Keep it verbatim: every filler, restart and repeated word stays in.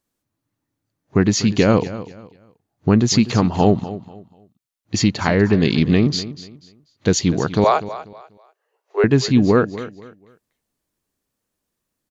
Where does he go? When does he come home? Is he tired in the evenings? Does he work a lot? Where does he work?